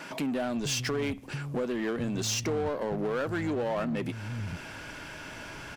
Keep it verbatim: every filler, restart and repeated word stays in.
walking down the street, whether you're in the store or wherever you are, maybe